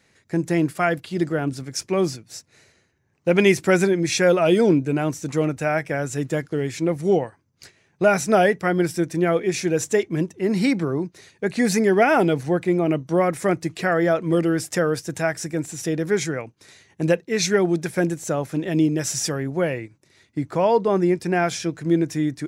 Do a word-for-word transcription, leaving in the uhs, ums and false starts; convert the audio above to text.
contained five kilograms of explosives. Lebanese President Michel Aoun denounced the drone attack as a declaration of war. Last night, Prime Minister Netanyahu issued a statement in Hebrew accusing Iran of working on a broad front to carry out murderous terrorist attacks against the State of Israel, and that Israel would defend itself in any necessary way. He called on the international community to